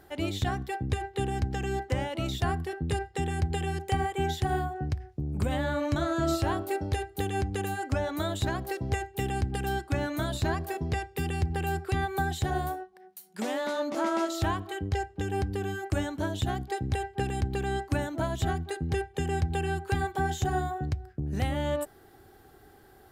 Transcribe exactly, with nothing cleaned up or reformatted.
Daddy shark, do do do do do do. Daddy shark, do do do do do do. Daddy shark. Grandma shark, do do do do do do. Grandma shark, do do do do do do. Grandma shark, do do do do do do. Grandma shark. Grandpa shark, do do do do do do. Grandpa shark, do do do do do do. Grandpa shark, do do do do do do. Grandpa shark. Let's